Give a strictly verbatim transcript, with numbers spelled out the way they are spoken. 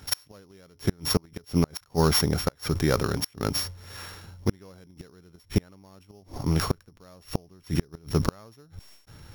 slightly out of tune so we get some nice chorusing effects with the other instruments. I'm going to go ahead and get rid of this piano module. I'm going to click the Browse folder to get rid of the browser.